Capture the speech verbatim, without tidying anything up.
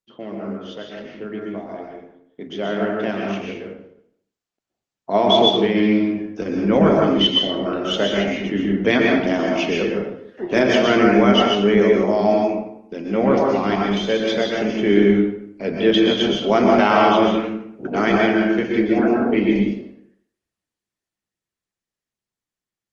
corner, section thirty-five, Exira Township. Also being the northeast corner, section two, Benton Township. That's running westerly along the north line of said section two, at distance of one thousand nine hundred fifty-one feet.